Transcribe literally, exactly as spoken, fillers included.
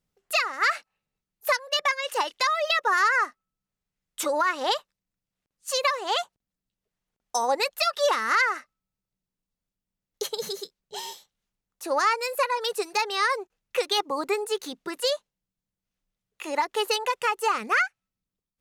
자, 상대방을 잘 떠올려봐. 좋아해? 싫어해? 어느 쪽이야? 좋아하는 사람이 준다면 그게 뭐든지 기쁘지? 그렇게 생각하지 않아?